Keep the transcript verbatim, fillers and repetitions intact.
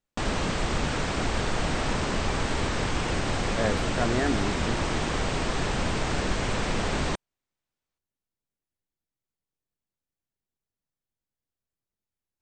É, esse caminho é muito.